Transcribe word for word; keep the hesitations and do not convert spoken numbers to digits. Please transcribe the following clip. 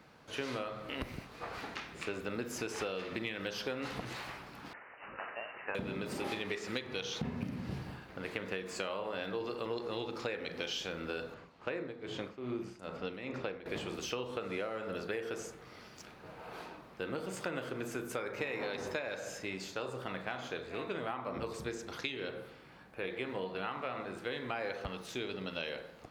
Truma says the mitzvah of Binyan Mishkan, the mitzvah of Binyan Beis Hamikdash, when they came to Yisrael, and all the all, all the Klei Mikdash, and the Klei Mikdash includes uh, the main Klei Mikdash was the Shulchan, the Aron, the Mizbeches. The Mechus Chanech Mitzvah Tzadikei Yistes, he tells the Chanekashev. If you look at the Rambam, Hilchos Beis Mechira, Per Gimel, the Rambam is very mayach on the tzur of the Menorah.